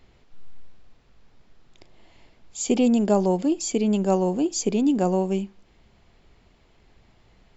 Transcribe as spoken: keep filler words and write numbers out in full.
сиреноголовый сиреноголовый сиреноголовый